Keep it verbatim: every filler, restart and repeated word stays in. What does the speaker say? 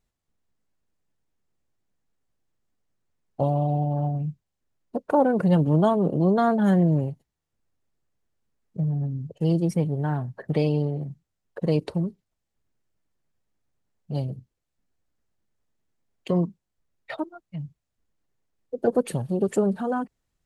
어, 색깔은 그냥 무난, 무난한, 음, 베이지색이나 그레이, 그레이 톤? 네. 좀 편하게. 그쵸, 그쵸. 이거 좀 편하게.